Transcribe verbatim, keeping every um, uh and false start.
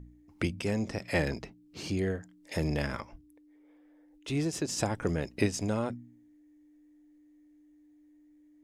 begin to end, here and now. Jesus' sacrament is not